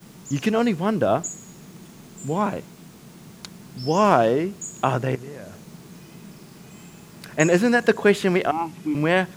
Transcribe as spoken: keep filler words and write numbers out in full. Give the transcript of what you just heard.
You can only wonder, why? Why are they there? And isn't that the question we ask when we're